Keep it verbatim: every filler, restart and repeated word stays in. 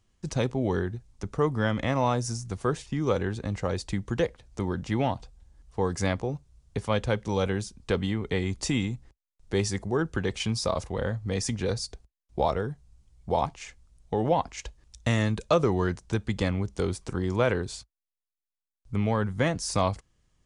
To type a word, the program analyzes the first few letters and tries to predict the words you want. For example, if I type the letters W A T, basic word prediction software may suggest water, watch, or watched, and other words that begin with those three letters. The more advanced software